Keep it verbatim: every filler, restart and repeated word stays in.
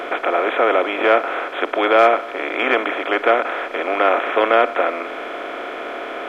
hasta la dehesa de la Villa se pueda eh, ir en bicicleta en una zona tan